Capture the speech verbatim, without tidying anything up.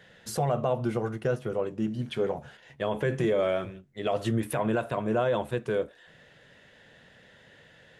sans la barbe de George Lucas, tu vois, genre les débiles, tu vois, genre. Et en fait, et, euh, il leur dit, mais fermez-la, fermez-la. Et en fait, euh,